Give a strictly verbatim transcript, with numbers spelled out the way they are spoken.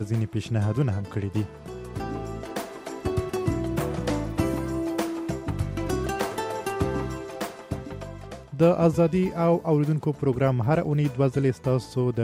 ځینې پیشنهادونه هم کړي دي. د ازادي او اوریدونکو پروګرام هر اونۍ دوه ځلې ستاسو د